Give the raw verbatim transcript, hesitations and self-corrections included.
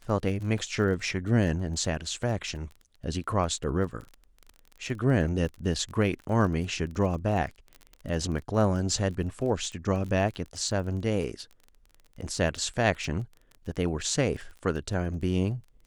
felt a mixture of chagrin and satisfaction as he crossed the river. Chagrin that this great army should draw back, as McClellan's had been forced to draw back at the Seven Days, and satisfaction that they were safe for the time being